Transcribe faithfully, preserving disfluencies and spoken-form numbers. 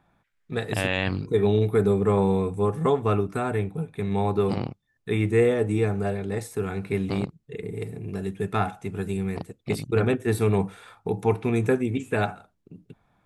Beh, Ehm, sicuramente comunque dovrò, vorrò valutare in qualche modo mm, l'idea di andare all'estero anche lì, mm, eh, dalle tue parti praticamente, perché mm, sicuramente sono opportunità di vita